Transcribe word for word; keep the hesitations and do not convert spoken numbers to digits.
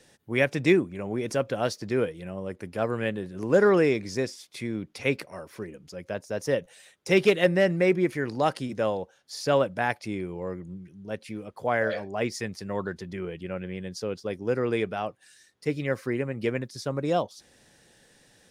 we have to do, you know, we, it's up to us to do it. You know, like the government, it literally exists to take our freedoms. Like that's, that's it. Take it. And then maybe if you're lucky, they'll sell it back to you or let you acquire right. a license in order to do it. You know what I mean? And so it's like literally about taking your freedom and giving it to somebody else.